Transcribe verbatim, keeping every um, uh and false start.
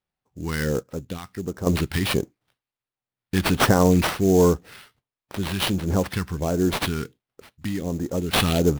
where a doctor becomes a patient. It's a challenge for physicians and healthcare providers to be on the other side of